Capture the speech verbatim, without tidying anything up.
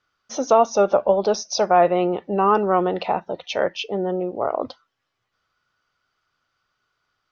This is also the oldest surviving non-Roman Catholic church in the New World.